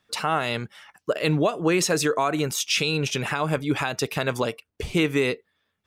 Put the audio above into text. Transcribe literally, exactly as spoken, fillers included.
time. In what ways has your audience changed, and how have you had to kind of like pivot